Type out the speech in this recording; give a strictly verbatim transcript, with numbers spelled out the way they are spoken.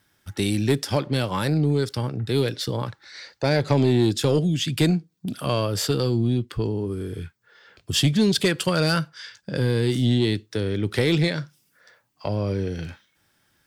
Og det er lidt holdt med at regne nu efterhånden. Det er jo altid rart. Der er jeg kommet til Aarhus igen og sidder ude på øh, musikvidenskab, tror jeg det er, øh, i et øh, lokal her. Og øh,